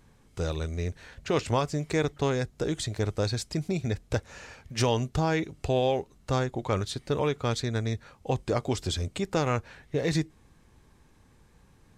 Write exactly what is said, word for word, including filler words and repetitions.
niin George Martin kertoi, että yksinkertaisesti niin, että John tai Paul tai kuka nyt sitten olikaan siinä, niin otti akustisen kitaran ja esitti